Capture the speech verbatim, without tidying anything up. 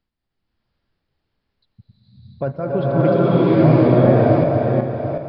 पता कुछ थोड़ी चलती है यार।